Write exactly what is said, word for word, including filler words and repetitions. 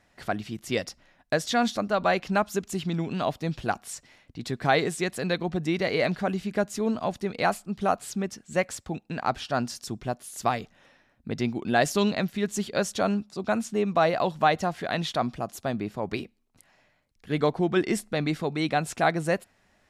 qualifiziert. Özcan stand dabei knapp siebzig Minuten auf dem Platz. Die Türkei ist jetzt in der Gruppe D der E M-Qualifikation auf dem ersten Platz mit sechs Punkten Abstand zu Platz zwei. Mit den guten Leistungen empfiehlt sich Özcan so ganz nebenbei auch weiter für einen Stammplatz beim B V B. Gregor Kobel ist beim B V B ganz klar gesetzt.